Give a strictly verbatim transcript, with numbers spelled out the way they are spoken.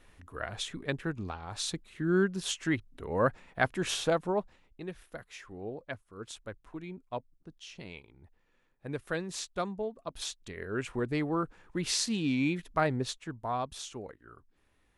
Grass, who entered last, secured the street door after several ineffectual efforts by putting up the chain, and the friends stumbled upstairs, where they were received by Mister Bob Sawyer.